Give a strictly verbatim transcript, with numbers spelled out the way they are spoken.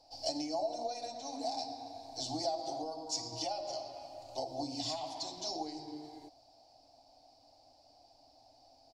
And the only way to do that is we have to work together, but we have to do it